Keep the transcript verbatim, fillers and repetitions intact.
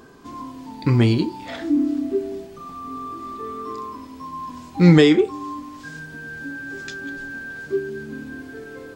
Me? Maybe?